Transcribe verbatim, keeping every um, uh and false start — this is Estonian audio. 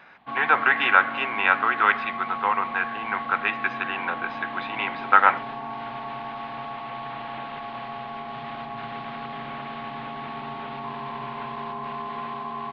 Nüüd on prügilad kinni ja toiduotsingud on toonud need linnuk ka teistesse linnadesse, kus inimese tagant.